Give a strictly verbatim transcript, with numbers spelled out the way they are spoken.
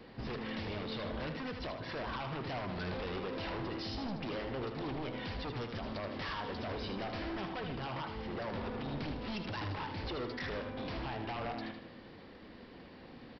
是没有错。而这个角色它会在我们的一个调整性别那个页面就可以找到它的造型了。那换取它的话，只要我们币币一百块就可以换到了。